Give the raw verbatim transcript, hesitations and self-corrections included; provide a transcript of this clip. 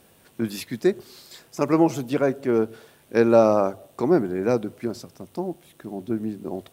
de discuter. Simplement, je dirais qu'elle a, quand même, elle est là depuis un certain temps, puisque en deux mille, entre